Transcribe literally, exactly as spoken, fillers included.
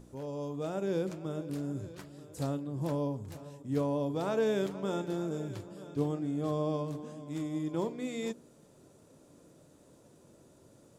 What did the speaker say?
باور من تنها یاور من دنیا اینو می